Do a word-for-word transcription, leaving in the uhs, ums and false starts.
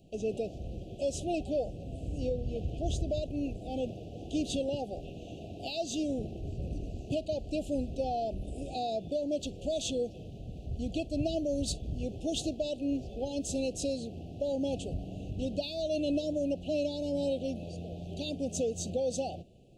It's, a, it's really cool. You, you push the button and it keeps you level. As you pick up different uh, uh, barometric pressure, you get the numbers, you push the button once and it says barometric. You dial in a number and the plane automatically compensates, goes up.